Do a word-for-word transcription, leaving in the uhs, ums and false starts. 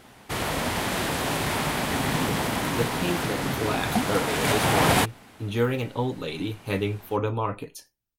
The painter laughed earlier this morning, enjoying an old lady heading for the market.